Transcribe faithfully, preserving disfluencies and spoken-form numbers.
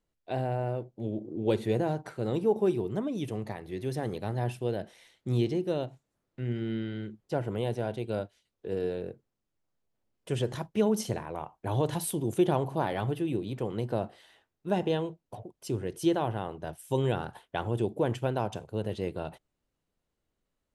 呃，我我觉得可能又会有那么一种感觉，就像你刚才说的，你这个，嗯，叫什么呀？叫这个，呃，就是它飙起来了，然后它速度非常快，然后就有一种那个外边空就是街道上的风啊，然后就贯穿到整个的这个